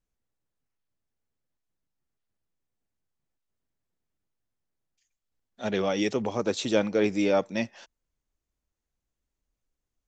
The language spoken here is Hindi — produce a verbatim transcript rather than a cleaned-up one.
अरे वाह, ये तो बहुत अच्छी जानकारी दी है आपने।